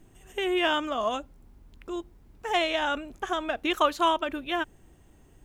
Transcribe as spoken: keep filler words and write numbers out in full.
พยายามเหรอกูพยายามทำแบบที่เขาชอบมาทุกอย่าง